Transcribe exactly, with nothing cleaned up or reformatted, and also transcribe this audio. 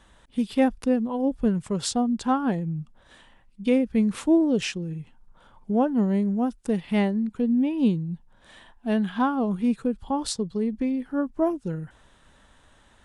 He kept them open for some time, gaping foolishly, wondering what the hen could mean, and how he could possibly be her brother.